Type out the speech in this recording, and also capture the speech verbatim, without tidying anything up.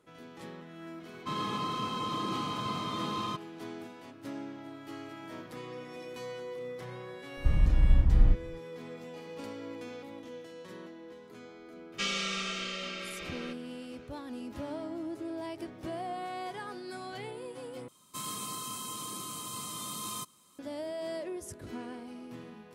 Cry